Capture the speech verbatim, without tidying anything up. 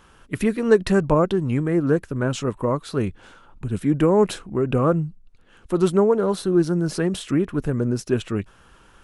If you can lick Ted Barton, you may lick the Master of Croxley. But if you don't, we're done. For there's no one else who is in the same street with him in this district.